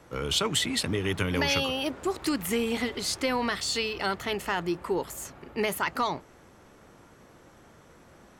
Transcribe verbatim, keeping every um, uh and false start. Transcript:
Euh, ça aussi, ça mérite un lait ben, au chocolat. Pour tout dire, j'étais au marché en train de faire des courses. Mais ça compte.